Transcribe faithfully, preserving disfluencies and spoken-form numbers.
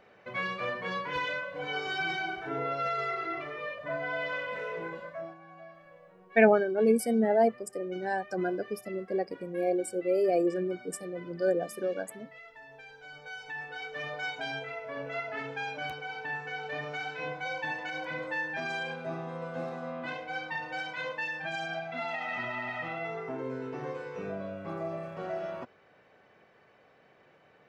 Pero bueno, no le dicen nada y pues termina tomando justamente la que tenía L S D y ahí es donde empieza en el mundo de las drogas, ¿no?